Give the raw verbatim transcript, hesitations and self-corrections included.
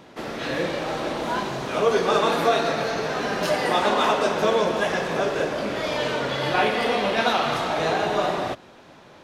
يا ربي ما ما فايدة ما حد ما حط التمر تحت الفردة